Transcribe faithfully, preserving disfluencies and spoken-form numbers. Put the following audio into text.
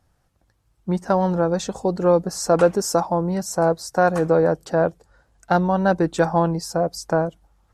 میتوان روش خود را به سبد سهامی سبزتر هدایت کرد، اما نه به جهانی سبزتر.